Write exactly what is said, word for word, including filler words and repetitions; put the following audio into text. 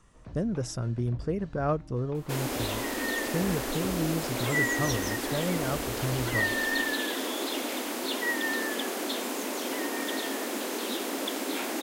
Then the sunbeam played about the little green plant, spinning the pale leaves of another color and swelling out the tiny buds.